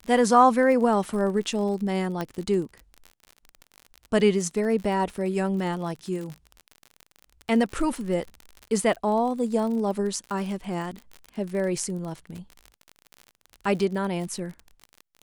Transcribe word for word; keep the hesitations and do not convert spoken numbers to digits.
That is all very well for a rich old man like the Duke, but it is very bad for a young man like you. And the proof of it is that all the young lovers I have had have very soon left me." I did not answer.